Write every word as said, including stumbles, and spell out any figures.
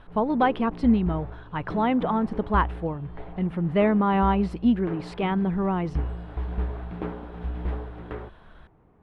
Followed by Captain Nemo, I climbed onto the platform, and from there my eyes eagerly scanned the horizon.